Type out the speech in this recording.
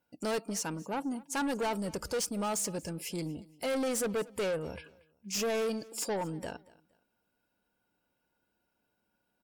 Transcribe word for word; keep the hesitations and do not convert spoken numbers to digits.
Но это не самое главное. Самое главное, это кто снимался в этом фильме. Элизабет Тейлор, Джейн Фонда.